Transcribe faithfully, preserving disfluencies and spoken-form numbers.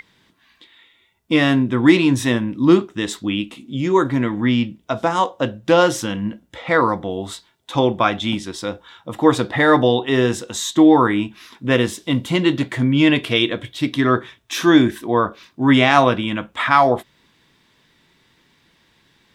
In the readings in Luke this week, you are going to read about a dozen parables told by Jesus. Uh, of course, a parable is a story that is intended to communicate a particular truth or reality in a powerful